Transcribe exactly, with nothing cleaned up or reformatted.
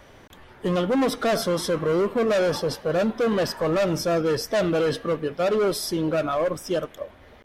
En algunos casos se produjo la desesperante mezcolanza de estándares propietarios sin ganador cierto.